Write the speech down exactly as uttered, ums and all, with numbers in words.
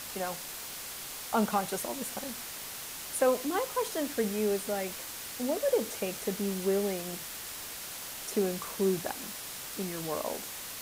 you know, unconscious all this time. So my question for you is like, what would it take to be willing to include them in your world?